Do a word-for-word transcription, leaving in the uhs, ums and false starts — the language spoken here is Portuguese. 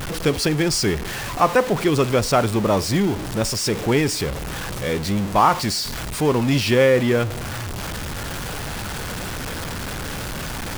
tempo sem vencer. Até porque os adversários do Brasil, nessa sequência é, de empates, foram Nigéria,